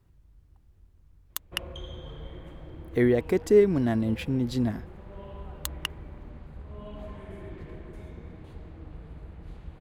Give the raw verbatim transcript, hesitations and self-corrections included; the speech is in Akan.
Ewia ketee mu na nantwi no gyina.